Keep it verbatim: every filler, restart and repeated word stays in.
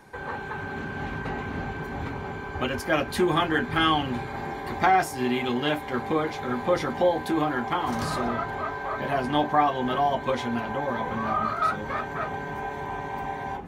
But it's got a two hundred pound capacity to lift or push or push or pull two hundred pounds, so it has no problem at all pushing that door up and down. So